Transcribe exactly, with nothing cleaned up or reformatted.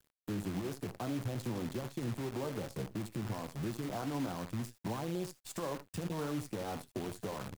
There is a risk of unintentional injection into a blood vessel, which can cause vision abnormalities, blindness, stroke, temporary scabs, or scarring.